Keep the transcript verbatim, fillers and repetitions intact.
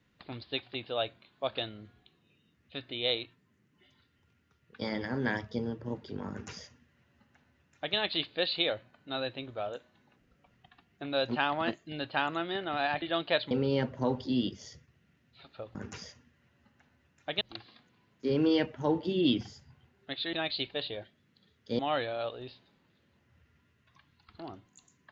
from sixty to like fucking fifty-eight. And I'm not getting Pokemons. I can actually fish here, now that I think about it. In the town, in the town I'm in, I actually don't catch. Give me a Pokies. Pokemons. I can. Give me a Pokies. Make sure you can actually fish here. Game. Mario, at least. Come on.